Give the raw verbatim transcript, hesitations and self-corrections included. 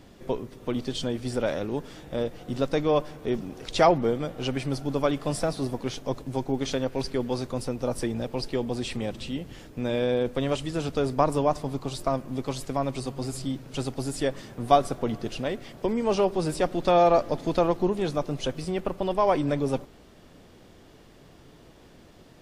politycznej w Izraelu i dlatego chciałbym, żebyśmy zbudowali konsensus wokół określenia polskie obozy koncentracyjne, polskie obozy śmierci, ponieważ widzę, że to jest bardzo łatwo wykorzystywane przez, opozycji, przez opozycję w walce politycznej, pomimo że opozycja półtora, od półtora roku również zna ten przepis i nie proponowała innego zapisu.